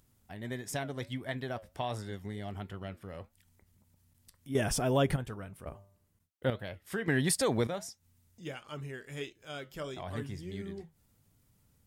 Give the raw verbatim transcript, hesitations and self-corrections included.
And then it sounded like you ended up positively on Hunter Renfrow. Yes, I like Hunter Renfrow. Okay. Friedman, are you still with us? Yeah, I'm here. Hey, uh, Kelly, oh, I think are he's you... muted.